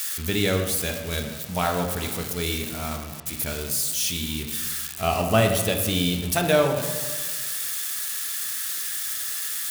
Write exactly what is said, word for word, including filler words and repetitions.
videos that went viral pretty quickly um, because she uh, alleged that the Nintendo